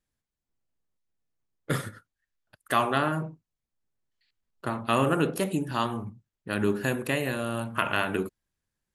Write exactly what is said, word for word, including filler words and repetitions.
Con đó, con ờ nó được chắc thiên thần, rồi được thêm cái ờ, hoặc là được